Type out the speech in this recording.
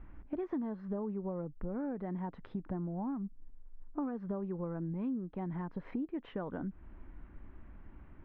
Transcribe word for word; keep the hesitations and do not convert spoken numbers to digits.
It isn't as though you were a bird and had to keep them warm, or as though you were a mink and had to feed your children.